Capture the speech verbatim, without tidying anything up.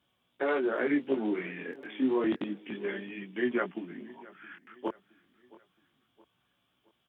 အဲ့ဒါအဲ့ဒီပုဂ္ဂိုလ်ရဲ့အစီအဝါရေးပညာရေးဒိဋ္ဌာပုဂ္ဂိုလ်